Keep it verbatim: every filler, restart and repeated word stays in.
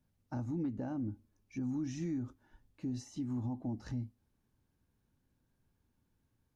À vous, mesdames, je vous jure que si vous rencontrez